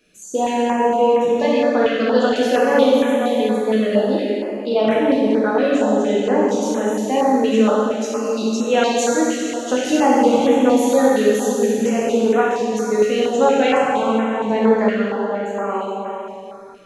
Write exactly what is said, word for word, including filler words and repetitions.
Il y a des résultats, des problèmes comme des gens qui soient pas des étudiants de la vie. Et après, il y a des pareil, genre des gens qui sont stables, mais genre qui, qui a un truc, genre qui a des financières et aussi des études qui ne voient qui se le fait. On voit par exemple en allant dans